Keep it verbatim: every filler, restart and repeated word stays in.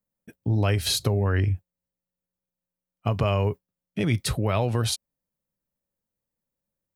life story about maybe twelve or so.